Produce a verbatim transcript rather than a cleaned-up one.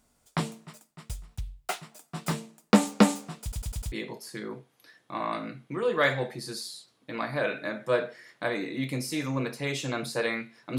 Be able to um, really write whole pieces in my head, but I mean, you can see the limitation I'm setting. I'm